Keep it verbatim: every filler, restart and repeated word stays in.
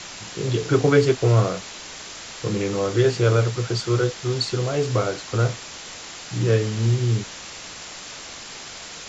Entendi. Porque eu conversei com uma, com uma menina uma vez e ela era professora do ensino mais básico, né? E aí